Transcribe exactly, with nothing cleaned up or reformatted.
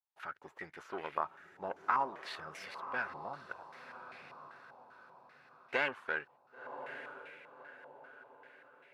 faktiskt inte sova när allt känns så spännande. Därför